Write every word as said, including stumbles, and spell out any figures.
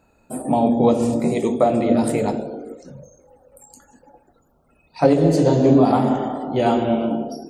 maupun kehidupan di akhirat. Hadirin sidang Jumaah yang